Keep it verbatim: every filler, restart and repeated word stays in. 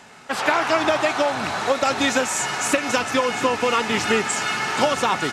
Starker in der Deckung und dann dieses Sensationstor von Andi Schmitz. Großartig.